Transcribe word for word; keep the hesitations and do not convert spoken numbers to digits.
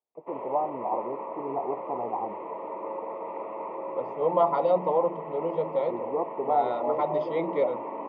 لكن طبعًا العربيات الصيني لأ وحشة بعيد عني. بس هُم حاليًا طوّروا التكنولوجيا بتاعتهم، بالضبط بقى ما ما الحوار حدش ده ينكر